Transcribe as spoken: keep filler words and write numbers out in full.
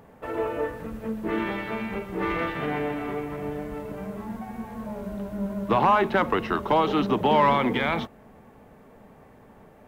The high temperature causes the boron gas